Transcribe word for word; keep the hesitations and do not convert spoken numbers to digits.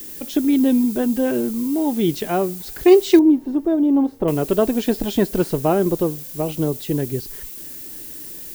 O czym innym będę mówić, a skręcił mi w zupełnie inną stronę. To dlatego się strasznie stresowałem, bo to ważny odcinek jest.